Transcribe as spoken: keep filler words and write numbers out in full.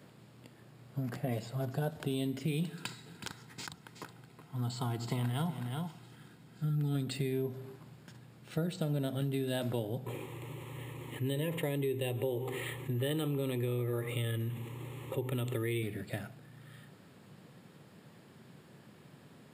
Okay, so I've got the N T on the side stand now. Now I'm going to, first I'm going to undo that bolt, and then after I undo that bolt, then I'm going to go over and open up the radiator cap.